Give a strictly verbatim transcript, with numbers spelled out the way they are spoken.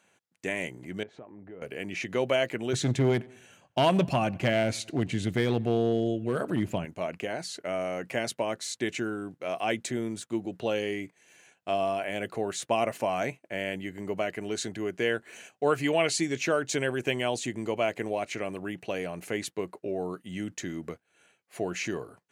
dang, you missed something good. And you should go back and listen to it on the podcast, which is available wherever you find podcasts, uh, CastBox, Stitcher, uh, iTunes, Google Play, uh, and, of course, Spotify. And you can go back and listen to it there. Or if you want to see the charts and everything else, you can go back and watch it on the replay on Facebook or YouTube for sure.